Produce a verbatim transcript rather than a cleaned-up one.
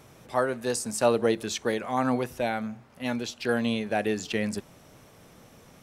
part of this and celebrate this great honor with them and this journey that is Jane's.